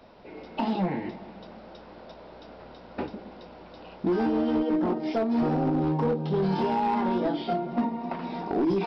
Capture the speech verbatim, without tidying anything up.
你不怎么过天家的要是。